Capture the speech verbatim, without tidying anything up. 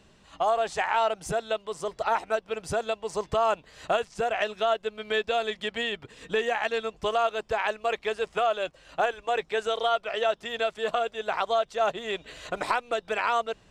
أرى شعار مسلم بن سلطان أحمد بن مسلم بن سلطان الزرع القادم من ميدان القبيب ليعلن انطلاقته على المركز الثالث. المركز الرابع ياتينا في هذه اللحظات شاهين محمد بن عامر.